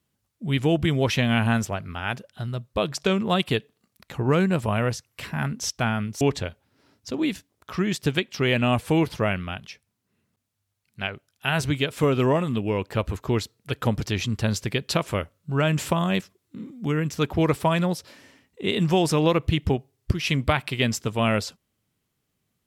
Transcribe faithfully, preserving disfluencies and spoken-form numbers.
We've all been washing our hands like mad, and the bugs don't like it. Coronavirus can't stand water. So we've cruised to victory in our fourth round match. Now, as we get further on in the World Cup, of course, the competition tends to get tougher. Round five, we're into the quarterfinals. It involves a lot of people pushing back against the virus.